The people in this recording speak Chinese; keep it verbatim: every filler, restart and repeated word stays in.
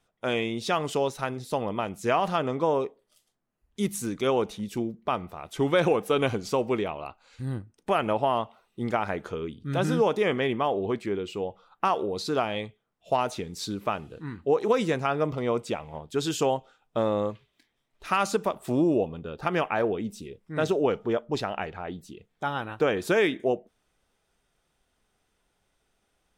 嗯，像说参送的慢，只要他能够一直给我提出办法，除非我真的很受不了啦，嗯，不然的话应该还可以。嗯、但是如果店员没礼貌，我会觉得说啊，我是来花钱吃饭的。嗯，我我以前常常跟朋友讲哦，就是说，呃，他是服务我们的，他没有矮我一截，嗯、但是我也不要不想矮他一截。当然啦、啊，对，所以我